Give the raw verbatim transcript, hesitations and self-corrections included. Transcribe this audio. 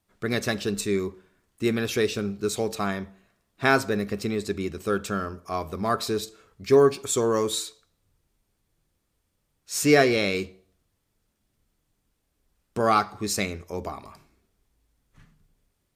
bring attention to the administration this whole time has been and continues to be the third term of the Marxist, George Soros, C I A, Barack Hussein Obama.